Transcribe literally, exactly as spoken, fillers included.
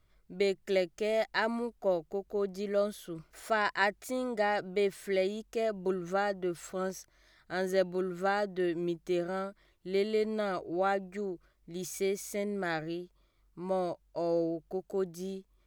Bekleke amuko Cocody Lonsu. Fa atinga befleyike Boulevard de France, anze Boulevard de Mitterrand, lelena waju Lycée Sainte-Marie, mo ou Cocody